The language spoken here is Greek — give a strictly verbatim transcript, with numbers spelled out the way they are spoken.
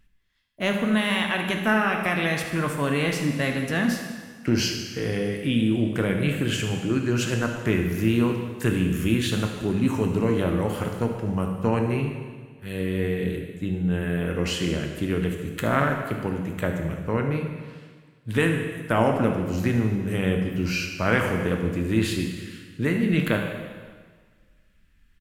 Έχουν αρκετά καλές πληροφορίες, intelligence. Τους, ε, οι Ουκρανοί χρησιμοποιούνται ως ένα πεδίο τριβής, ένα πολύ χοντρό γυαλόχαρτο που ματώνει ε, την ε, Ρωσία. Κυριολεκτικά και πολιτικά τη ματώνει. Δεν, τα όπλα που τους, δίνουν, ε, που τους παρέχονται από τη Δύση δεν είναι ικανά